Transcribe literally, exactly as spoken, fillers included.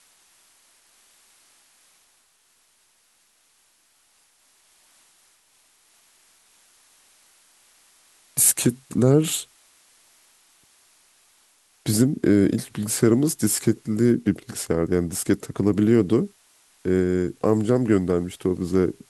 Disketler bizim e, ilk bilgisayarımız disketli bir bilgisayardı. Yani disket takılabiliyordu. E, amcam göndermişti o bize